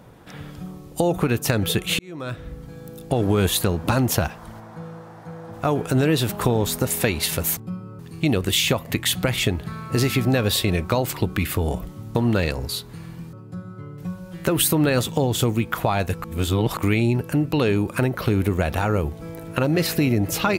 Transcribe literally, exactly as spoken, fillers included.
awkward attempts at humour, or worse still, banter. Oh, and there is of course the face for th you know, the shocked expression, as if you've never seen a golf club before. Thumbnails. Those thumbnails also require the covers to look green and blue and include a red arrow, and a misleading title